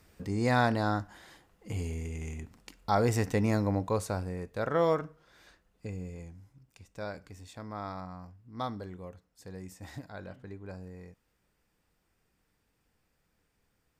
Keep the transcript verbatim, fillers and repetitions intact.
cotidiana, eh, a veces tenían como cosas de terror, eh, que, está, que se llama Mumblegore, se le dice a las películas de...